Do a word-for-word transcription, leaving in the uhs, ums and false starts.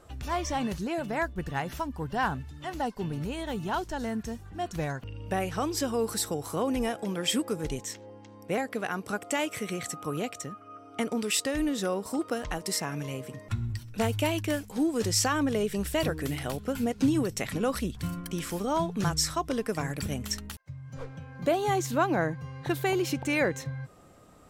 Wij zijn het leerwerkbedrijf van Cordaan en wij combineren jouw talenten met werk. Bij Hanze Hogeschool Groningen onderzoeken we dit. Werken we aan praktijkgerichte projecten en ondersteunen zo groepen uit de samenleving. Wij kijken hoe we de samenleving verder kunnen helpen met nieuwe technologie, die vooral maatschappelijke waarde brengt. Ben jij zwanger? Gefeliciteerd!